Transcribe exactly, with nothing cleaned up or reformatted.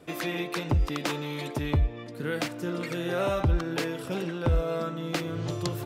فيك انت دنيتي، كرهت الغياب اللي خلاني انطفي.